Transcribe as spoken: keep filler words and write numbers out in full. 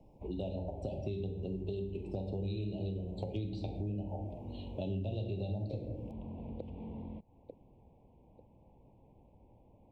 إذا تأتي بالدكتاتوريين أيضا تعيد تكوينهم. البلد إذا لم تكن